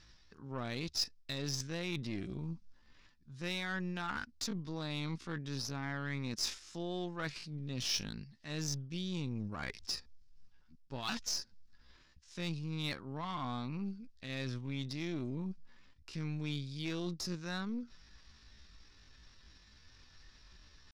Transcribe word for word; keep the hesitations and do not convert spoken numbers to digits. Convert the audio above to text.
right as they do, they are not to blame for desiring its full recognition as being right. But thinking it wrong, as we do, can we yield to them?